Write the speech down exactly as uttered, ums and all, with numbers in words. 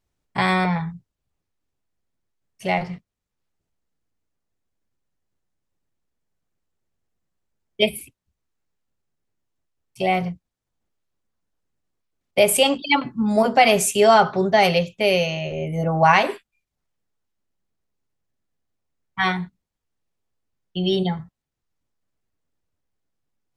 Ah, claro. Dec- claro. Decían que era muy parecido a Punta del Este de, de Uruguay. Ah, divino.